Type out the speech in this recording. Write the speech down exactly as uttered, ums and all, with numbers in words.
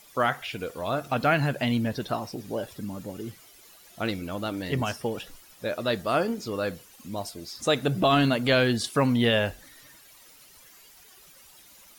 fractured it, right? I don't have any metatarsals left in my body. I don't even know what that means. In my foot. They're, are they bones or are they muscles? It's like the bone that goes from your